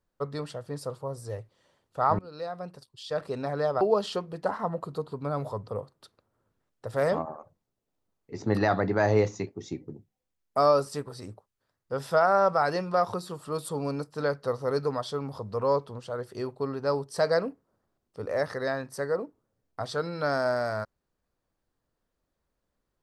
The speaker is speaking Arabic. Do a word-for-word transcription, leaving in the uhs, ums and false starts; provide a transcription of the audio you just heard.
دي مش عارفين يصرفوها ازاي. مم. فعملوا اللعبة انت تخشها كأنها لعبة، هو الشوب بتاعها ممكن تطلب منها مخدرات. انت فاهم؟ اه، اسم اللعبة دي بقى هي السيكو سيكو دي. اه، سيكو سيكو. فبعدين بقى خسروا فلوسهم، والناس طلعت تطاردهم عشان المخدرات ومش عارف ايه وكل ده، واتسجنوا في الاخر، يعني اتسجنوا عشان